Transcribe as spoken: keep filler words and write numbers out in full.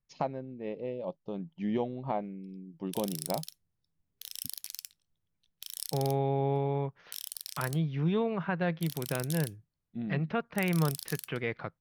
사는 데에 어떤 유용한 물건인가? 어, 아니, 유용하다기보다는 음, 엔터테인먼트 쪽에 가,